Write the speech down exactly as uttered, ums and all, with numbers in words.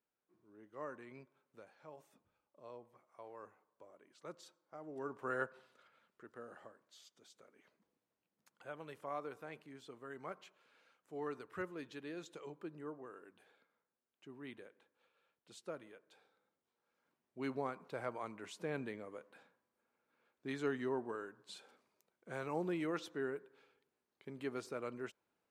regarding the health of our bodies. Let's have a word of prayer, prepare our hearts to study. Heavenly Father, thank you so very much for the privilege it is to open your word, to read it, to study it. We want to have understanding of it. These are your words, and only your Spirit can give us that understanding.